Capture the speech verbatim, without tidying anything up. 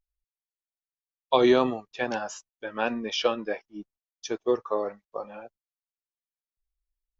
آیا ممکن است به من نشان دهید چطور کار می کند؟